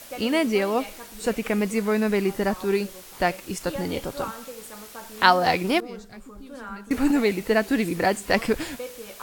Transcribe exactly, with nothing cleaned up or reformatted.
Iné dielo, čo sa týka medzivojnovej literatúry, tak istotne nie toto. Ale ak nevieš, akú medzivojnovej literatúry vybrať, tak